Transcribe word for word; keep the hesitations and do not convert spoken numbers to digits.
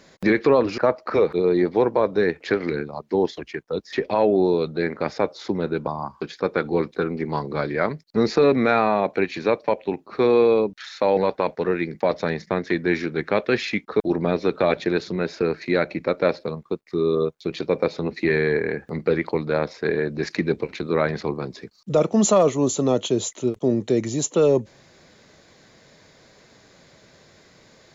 Directorul a jucat că e vorba de cererile la două societăți și au de încasat sume de bani societatea Gold Term din Mangalia, însă mi-a precizat faptul că s-au luat apărări în fața instanței de judecată și că urmează ca acele sume să fie achitate astfel încât societatea să nu fie în pericol de a se deschide procedura insolvenței. Dar cum s-a ajuns în acest punct? Există